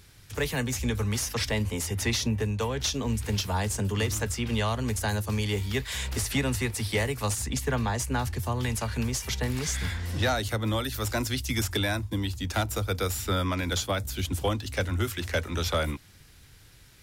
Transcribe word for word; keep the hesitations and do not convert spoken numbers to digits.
Wir sprechen ein bisschen über Missverständnisse zwischen den Deutschen und den Schweizern. Du lebst seit sieben Jahren mit deiner Familie hier, bist vierundvierzigjährig. Was ist dir am meisten aufgefallen in Sachen Missverständnissen? Ja, ich habe neulich was ganz Wichtiges gelernt, nämlich die Tatsache, dass man in der Schweiz zwischen Freundlichkeit und Höflichkeit unterscheiden